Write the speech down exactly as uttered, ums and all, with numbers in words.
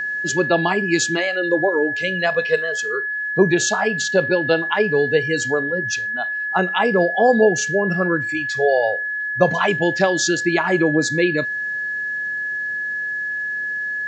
with the mightiest man in the world, King Nebuchadnezzar, who decides to build an idol to his religion, an idol almost one hundred feet tall. The Bible tells us the idol was made of